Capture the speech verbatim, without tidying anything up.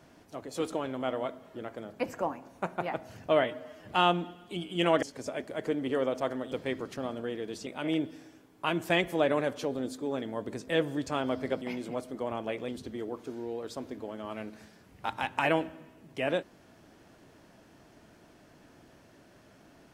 Okay, so it's going no matter what? You're not going to... It's going, yeah. All right. Um, you know, because I, I couldn't be here without talking about the paper, turn on the radio. This I mean, I'm thankful I don't have children in school anymore, because every time I pick up unions and what's been going on lately, seems to be a work to rule or something going on, and I, I don't get it.